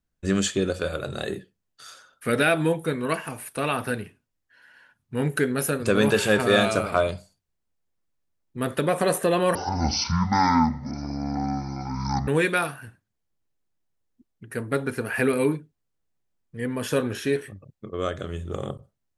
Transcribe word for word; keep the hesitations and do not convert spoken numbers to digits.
دي مشكلة فعلا، ايوه. فده ممكن نروحها في طلعة تانية. ممكن مثلا طب انت نروح شايف ايه انسب حاجة؟ آه، ما انت بقى خلاص طالما رحنا سينا يبقى نويبع. الكامبات بتبقى حلوة قوي. يا اما شرم الشيخ. بقى جميل اه.